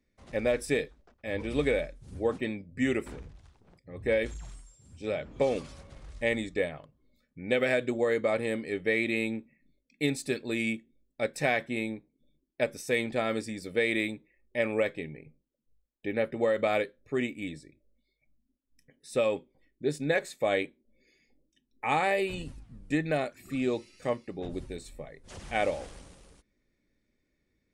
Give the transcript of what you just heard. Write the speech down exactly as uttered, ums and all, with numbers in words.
And that's it. And just look at that. Working beautifully. Okay? Just like, boom. And he's down. Never had to worry about him evading, instantly attacking at the same time as he's evading and wrecking me. Didn't have to worry about it. Pretty easy. So this next fight, I did not feel comfortable with this fight at all.